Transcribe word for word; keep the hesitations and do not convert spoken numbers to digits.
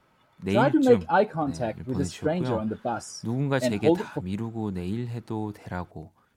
Try to make eye contact with a stranger on the bus. 누군가 제게 다 미루고 내일 해도 되라고